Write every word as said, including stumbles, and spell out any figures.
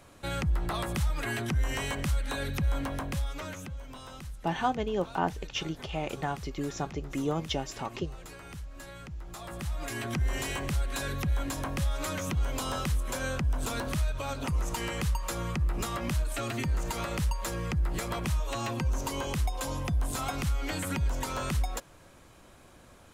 But how many of us actually care enough to do something beyond just talking?